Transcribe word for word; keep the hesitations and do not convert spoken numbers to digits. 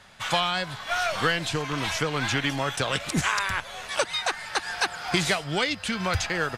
Five grandchildren of Phil and Judy Martelli. He's got way too much hair to